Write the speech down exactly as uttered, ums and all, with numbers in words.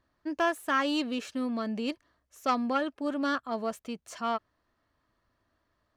सन्त साई विष्णु मन्दिर सम्बलपुरमा अवस्थित छ।